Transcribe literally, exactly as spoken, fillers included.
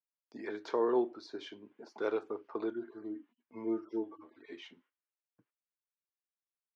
The editorial position is that of a politically neutral publication.